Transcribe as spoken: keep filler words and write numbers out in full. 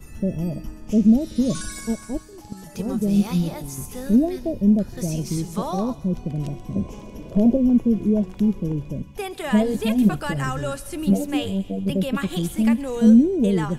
There are. There's more to it. There often Det må være her et sted, præcis hvor? Den dør er lidt for godt aflåst til min smag. Den gemmer helt sikkert noget. Eller